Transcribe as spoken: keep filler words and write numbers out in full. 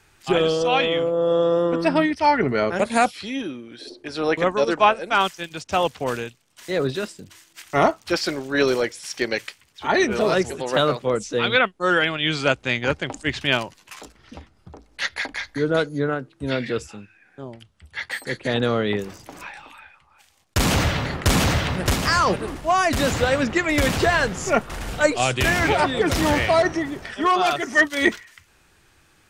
I just saw you. What the hell are you talking about? I'm what confused. Is there like Whoever another was by button? the fountain just teleported. Yeah, it was Justin. Huh? Justin really likes this gimmick. I didn't really like the teleport thing. I'm gonna murder anyone who uses that thing. That thing freaks me out. You're not. You're not. You're not Justin. No. Okay, I know where he is. Ow! Why, Justin? I was giving you a chance. I oh, stared at you. Because you were fighting. You were looking for me.